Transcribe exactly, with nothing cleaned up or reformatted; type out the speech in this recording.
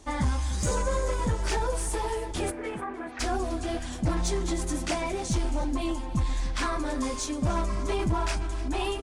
Move a little closer, kiss me on my shoulder. Want you just as bad as you want me. I'ma let you walk me, walk me.